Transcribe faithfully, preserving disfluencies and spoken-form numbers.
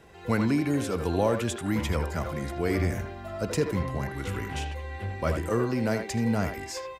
When leaders of the largest retail companies weighed in, a tipping point was reached. By the early nineteen nineties,